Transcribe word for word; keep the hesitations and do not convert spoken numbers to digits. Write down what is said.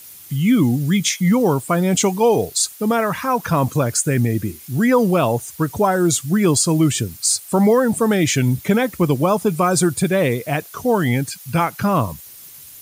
you reach your financial goals, no matter how complex they may be. Real wealth requires real solutions. For more information, connect with a wealth advisor today at Corient dot com.